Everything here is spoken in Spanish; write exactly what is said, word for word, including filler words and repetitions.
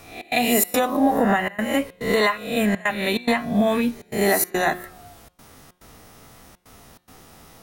ejerció como comandante de la Gendarmería Móvil de la ciudad.